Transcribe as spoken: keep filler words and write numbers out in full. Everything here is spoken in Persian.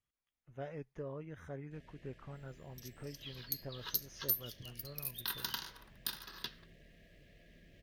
و ادعای خرید کودکان از آمریکای جنوبی توسط ثروتمندان آمریکایی